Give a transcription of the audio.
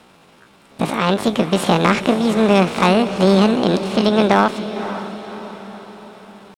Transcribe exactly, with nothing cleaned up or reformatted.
Das einzige bisher nachgewiesene Fall Lehen in Villingendorf